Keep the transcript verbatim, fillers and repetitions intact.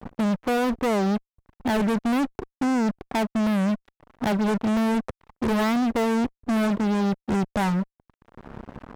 In four days I did not eat at night, I would make one day moderately fast.